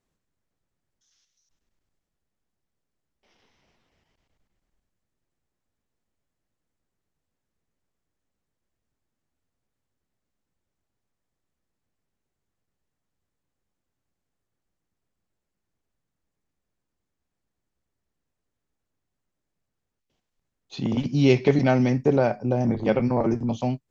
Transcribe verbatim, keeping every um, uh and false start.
Sí, y es que finalmente la- las energías renovables no son